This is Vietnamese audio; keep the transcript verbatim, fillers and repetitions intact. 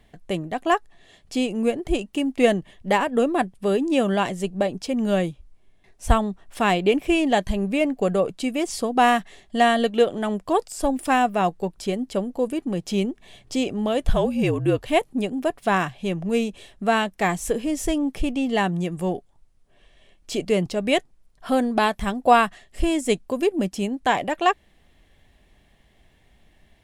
tỉnh Đắk Lắk, chị Nguyễn Thị Kim Tuyền đã đối mặt với nhiều loại dịch bệnh trên người. Song, phải đến khi là thành viên của đội truy vết số ba, là lực lượng nòng cốt xông pha vào cuộc chiến chống covid mười chín, chị mới thấu hiểu được hết những vất vả, hiểm nguy và cả sự hy sinh khi đi làm nhiệm vụ. Chị Tuyền cho biết, hơn ba tháng qua, khi dịch covid mười chín tại Đắk Lắk